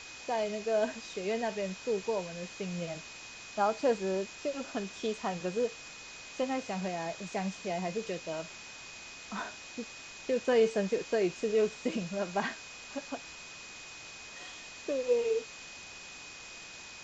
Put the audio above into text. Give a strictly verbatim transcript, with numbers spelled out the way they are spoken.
在那个学院那边度过我们的新年，然后确实就很凄惨，可是现在想回来想起来还是觉得啊，就就这一生就这一次就行了吧。对。